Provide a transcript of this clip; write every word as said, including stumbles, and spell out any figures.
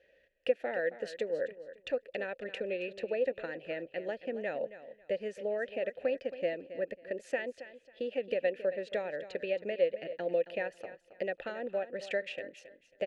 Giffard, the steward, took an opportunity to wait upon him and let him know that his lord had acquainted him with the consent he had given for his daughter to be admitted at Elmwood Castle, and upon what restrictions, that